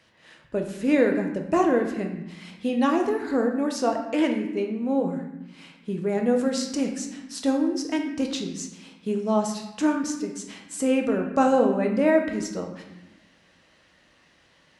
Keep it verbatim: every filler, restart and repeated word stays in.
But fear got the better of him. He neither heard nor saw anything more. He ran over sticks, stones, and ditches. He lost drumsticks, saber, bow, and air pistol.